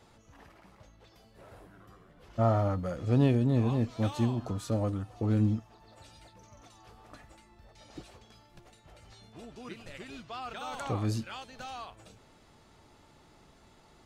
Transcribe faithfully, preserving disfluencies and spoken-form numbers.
Ah bah venez, venez, venez, pointez-vous, comme ça on règle le problème. Toi, vas-y.